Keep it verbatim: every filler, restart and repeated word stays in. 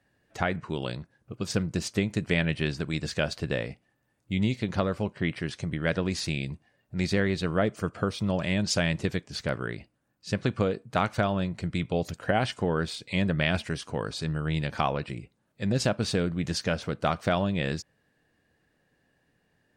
tide pooling, but with some distinct advantages that we discussed today. Unique and colorful creatures can be readily seen, and these areas are ripe for personal and scientific discovery. Simply put, dock fouling can be both a crash course and a master's course in marine ecology. In this episode, we discuss what dock fouling is,